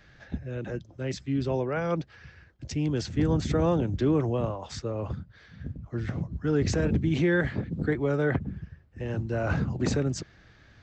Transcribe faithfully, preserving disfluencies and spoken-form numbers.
and had nice views all around. The team is feeling strong and doing well. So we're really excited to be here. Great weather, and uh, we'll be sending some